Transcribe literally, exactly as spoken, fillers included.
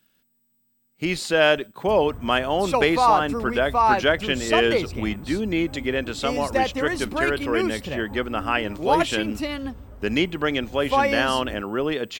He said, quote, my own so baseline project, projection is we do need to get into somewhat restrictive territory next today. year given the high inflation. Washington, the need to bring inflation down and really achieve